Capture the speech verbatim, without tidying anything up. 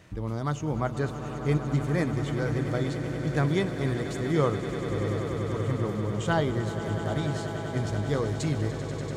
Bueno, además hubo marchas en diferentes ciudades del país y también en el exterior, eh, por ejemplo en Buenos Aires, en París, en Santiago de Chile.